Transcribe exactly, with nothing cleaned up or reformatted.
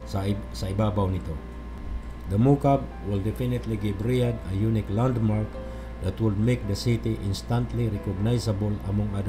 sa, sa ibabaw nito. The Muqab will definitely give Riyadh a unique landmark that will make the city instantly recognizable among other